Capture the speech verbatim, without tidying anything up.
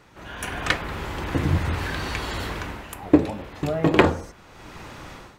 Hold on in place.